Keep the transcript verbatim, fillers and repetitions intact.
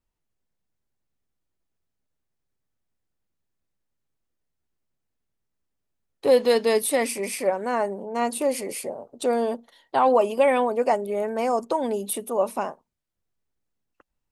对对对，确实是，那那确实是，就是要我一个人，我就感觉没有动力去做饭。